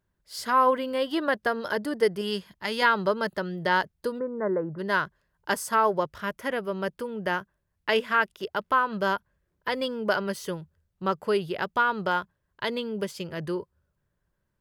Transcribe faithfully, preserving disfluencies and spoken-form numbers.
ꯁꯥꯎꯔꯤꯉꯩꯒꯤ ꯃꯇꯝ ꯑꯗꯨꯗꯗꯤ ꯑꯌꯥꯝꯕ ꯃꯇꯝꯗ ꯇꯨꯃꯤꯟꯅ ꯂꯩꯗꯨꯅ ꯑꯁꯥꯎꯕ ꯐꯥꯊꯔꯕ ꯃꯇꯨꯡꯗ ꯑꯩꯍꯥꯛꯀꯤ ꯑꯄꯥꯝꯕ ꯑꯅꯤꯡꯕ ꯑꯃꯁꯨꯡ ꯃꯈꯣꯏꯒꯤ ꯑꯄꯥꯝꯕ ꯑꯅꯤꯡꯕꯁꯤꯡ ꯑꯗꯨ